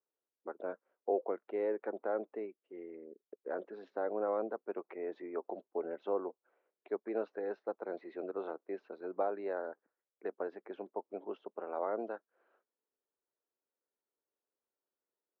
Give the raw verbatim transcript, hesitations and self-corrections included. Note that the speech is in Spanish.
¿verdad? O cualquier cantante que antes estaba en una banda pero que decidió componer solo. ¿Qué opina usted de esta transición de los artistas? ¿Es válida? ¿Le parece que es un poco injusto para la banda?